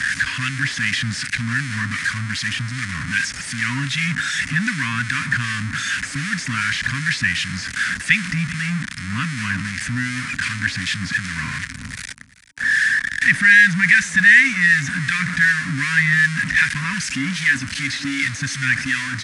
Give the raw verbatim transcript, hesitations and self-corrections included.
Conversations. To learn more about Conversations in the Raw, that's theologyintheraw.com forward slash conversations. Think deeply, love widely through Conversations in the Raw. Hey friends, my guest today is Doctor Ryan Tafilowski. He has a P H D in systematic theology